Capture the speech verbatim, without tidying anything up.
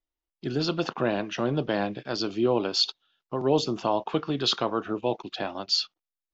Elizabeth Grant joined the band as a violist, but Rosenthal quickly discovered her vocal talents.